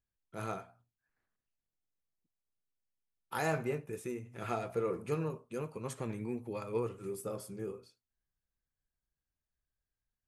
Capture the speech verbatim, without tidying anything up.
Ajá. Hay ambiente, sí. Ajá, pero yo no, yo no conozco a ningún jugador de los Estados Unidos.